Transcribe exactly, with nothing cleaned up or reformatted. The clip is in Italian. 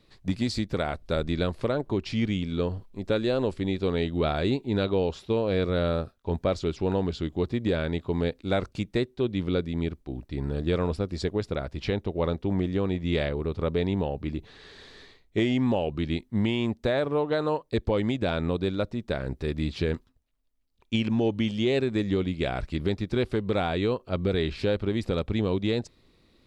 Di chi si tratta? Di Lanfranco Cirillo, italiano finito nei guai. In agosto era comparso il suo nome sui quotidiani come l'architetto di Vladimir Putin. Gli erano stati sequestrati centoquarantuno milioni di euro tra beni mobili e immobili. Mi interrogano e poi mi danno del latitante, dice il mobiliere degli oligarchi. Il ventitré febbraio a Brescia è prevista la prima udienza